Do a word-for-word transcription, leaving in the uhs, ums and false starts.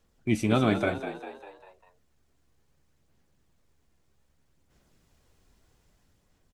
Y si no, no entra.